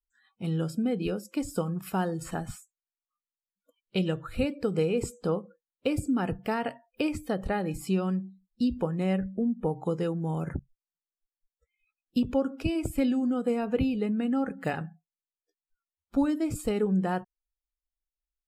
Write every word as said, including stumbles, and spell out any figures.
en los medios que son falsas. El objeto de esto es marcar esta tradición y poner un poco de humor. ¿Y por qué es el uno de abril en Menorca? Puede ser un dato